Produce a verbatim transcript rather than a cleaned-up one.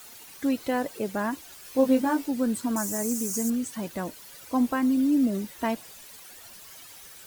Twitter एबा बबेबा गुबुन समाजारि बिजोंनि साइटआव कम्पानिनि मुं टाइप